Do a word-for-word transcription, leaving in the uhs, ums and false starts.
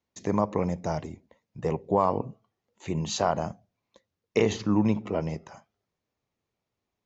sistema planetari, del qual, fins ara, és l'únic planeta.